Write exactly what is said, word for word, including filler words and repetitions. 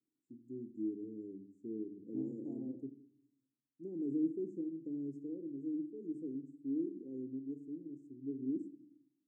Que doideira, velho. Sério. Era, mas, cara, era muito... Não, mas aí fechando então a história, mas aí foi isso. A gente foi, aí eu não gostei uma segunda vez.